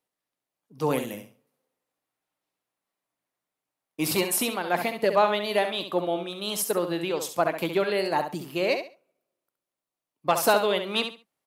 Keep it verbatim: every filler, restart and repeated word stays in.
duele. Y si encima la gente va a venir a mí como ministro de Dios para que yo le latigue, basado en mi